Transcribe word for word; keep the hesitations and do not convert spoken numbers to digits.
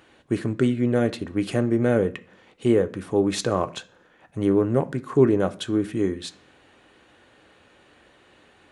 We can be united, we can be married here before we start, and you will not be cruel enough to refuse.